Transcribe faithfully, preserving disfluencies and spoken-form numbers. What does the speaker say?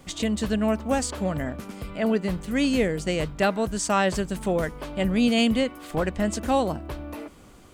into the northwest corner, and within three years they had doubled the size of the fort and renamed it Fort of Pensacola.